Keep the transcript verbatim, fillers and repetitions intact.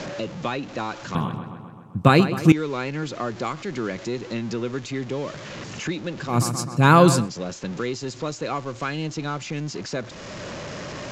at Byte dot com. Byte clear aligners are doctor-directed and delivered to your door. Treatment costs thousands less than braces, plus they offer financing options, except